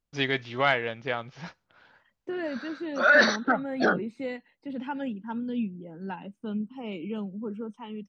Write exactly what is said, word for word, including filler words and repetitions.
是一个局外人这样子。对，就是可能他们有一些，就是他们以他们的语言来分配任务，或者说参与